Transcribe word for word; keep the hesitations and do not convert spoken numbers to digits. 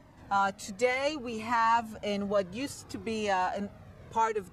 Uh, today we have in what used to be uh, an part of